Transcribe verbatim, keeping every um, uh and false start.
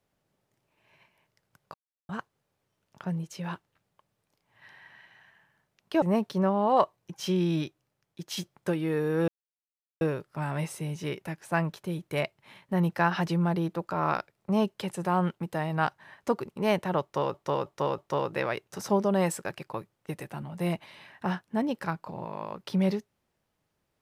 こんにちは。今日ね、昨日いちいちという、まあ、メッセージたくさん来ていて、何か始まりとかね、決断みたいな、特にねタロットとととではソードのエースが結構出てたので、あ、何かこう決める